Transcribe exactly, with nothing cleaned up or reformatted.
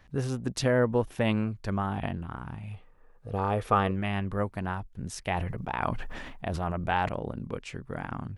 This is the terrible thing to mine eye, that I find man broken up and scattered about, as on a battle in butcher ground.